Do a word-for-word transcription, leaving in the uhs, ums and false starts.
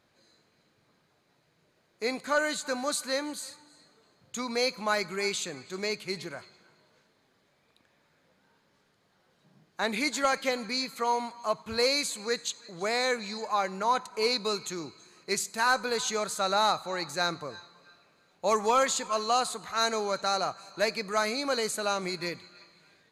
encouraged the Muslims to make migration, to make hijrah. And hijrah can be from a place which where you are not able to establish your salah, for example, or worship Allah subhanahu wa ta'ala, like Ibrahim alayhi salam he did.